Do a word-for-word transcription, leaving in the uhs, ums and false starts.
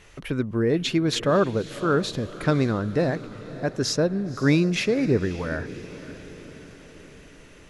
Up to the bridge, he was startled at first, at coming on deck, at the sudden green shade everywhere.